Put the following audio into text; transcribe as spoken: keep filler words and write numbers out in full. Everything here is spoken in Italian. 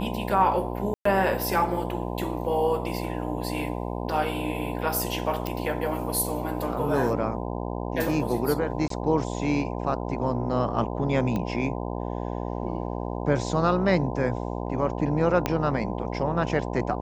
politica oppure siamo tutti un po' disillusi dai classici partiti che abbiamo in questo momento al governo? Allora, ti dico, pure per discorsi fatti con alcuni amici, personalmente ti porto il mio ragionamento, c'ho una certa età,